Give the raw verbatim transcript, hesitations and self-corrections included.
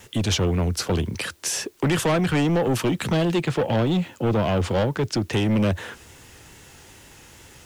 in den Shownotes verlinkt. Und ich freue mich wie immer auf Rückmeldungen von euch oder auch Fragen zu Themen